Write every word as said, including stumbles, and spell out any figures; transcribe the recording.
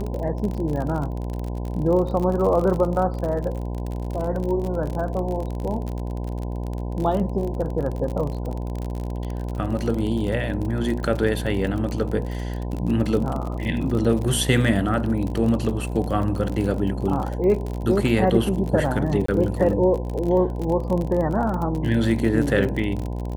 ऐसी चीज़ है ना जो समझ लो, अगर बंदा सैड सैड मूड में बैठा है तो वो उसको माइंड चेंज करके रख देता है उसका। हाँ मतलब यही है म्यूजिक का तो ऐसा ही है ना, मतलब मतलब हाँ मतलब गुस्से में है ना आदमी तो मतलब उसको काम कर देगा बिल्कुल, हाँ एक दुखी एक है तो थेरेपी उसको की खुश तरह कर है, देगा एक बिल्कुल। वो वो वो सुनते हैं ना हम म्यूजिक इज ए थेरेपी।